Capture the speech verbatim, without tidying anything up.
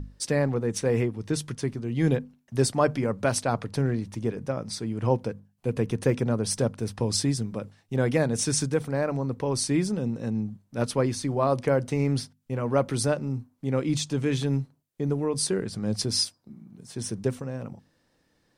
stand where they'd say, hey, with this particular unit, this might be our best opportunity to get it done. So you would hope that that they could take another step this postseason. But, you know, again, it's just a different animal in the postseason, and, and that's why you see wild card teams, you know, representing, you know, each division in the World Series. I mean, it's just it's just a different animal.